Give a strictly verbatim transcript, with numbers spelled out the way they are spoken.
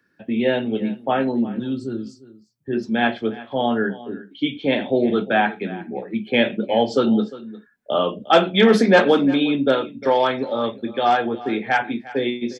at the end when he finally loses his match with Conor, he can't hold it back anymore. He can't. All of a sudden, um, I've, you ever seen that one meme, the drawing of the guy with the happy face